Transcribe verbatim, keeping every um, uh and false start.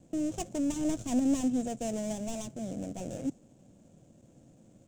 ขอบคุณมากนะคะนานๆทีจะเจอโรงแรมน่ารักอย่างนี้เหมือนกันเลย